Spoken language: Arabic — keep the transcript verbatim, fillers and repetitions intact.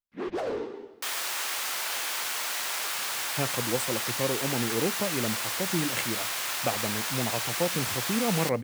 ها قد وصل قطار أمم أوروبا إلى محطته الأخيرة بعد منعطفات خطيرة مر